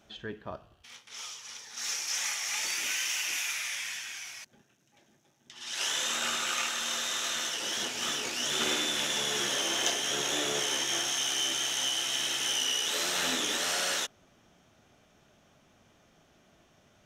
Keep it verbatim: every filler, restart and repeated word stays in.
straight cut.